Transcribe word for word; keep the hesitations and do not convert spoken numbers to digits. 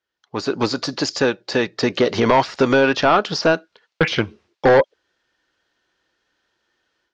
Was it was it to, just to, to, to get him off the murder charge? Was that question? Or